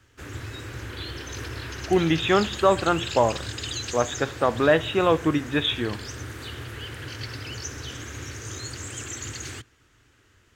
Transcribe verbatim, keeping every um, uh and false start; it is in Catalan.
Condicions del transport, les que estableixi l'autorització.